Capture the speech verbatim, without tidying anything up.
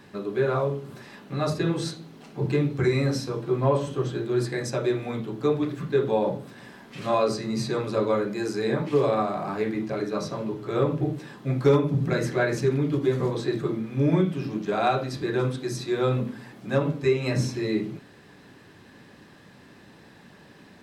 do Beraldo. Nós temos o que a imprensa, o que os nossos torcedores querem saber muito, o campo de futebol. Nós iniciamos agora em dezembro a, a revitalização do campo, um campo, para esclarecer muito bem para vocês, foi muito judiado. Esperamos que esse ano não tenha esse...